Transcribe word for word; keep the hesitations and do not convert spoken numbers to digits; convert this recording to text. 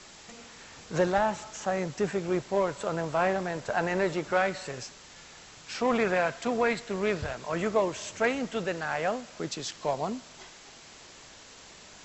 The last scientific reports on environment and energy crisis, truly there are two ways to read them. Or you go straight into denial, which is common,